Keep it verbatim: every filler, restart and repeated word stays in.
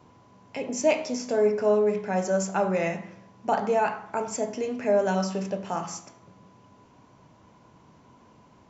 exact historical reprisals are rare but there are unsettling parallels with the past